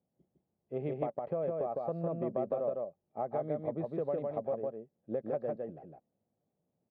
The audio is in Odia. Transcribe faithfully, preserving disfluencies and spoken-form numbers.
ଏହି ପାଠ୍ୟ ଏକ ଆସନ୍ନ ବିବାଦର ଆଗାମୀ ଭବିଷ୍ୟବାଣୀ ଭାବରେ ଲେଖାଯାଇଥିଲା।